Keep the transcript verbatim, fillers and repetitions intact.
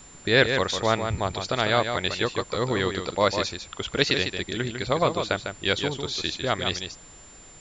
Air Force One maadus täna Jaapanis Yokota õhujõudude baasis, kus president tegi lühikese avalduse ja suundus siis peaministri